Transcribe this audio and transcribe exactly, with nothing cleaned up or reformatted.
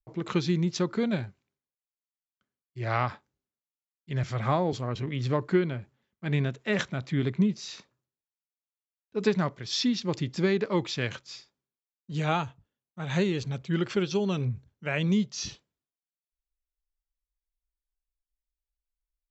gezien niet zou kunnen. Ja, in een verhaal zou zoiets wel kunnen, maar in het echt natuurlijk niet. Dat is nou precies wat die tweede ook zegt. Ja, maar hij is natuurlijk verzonnen, wij niet.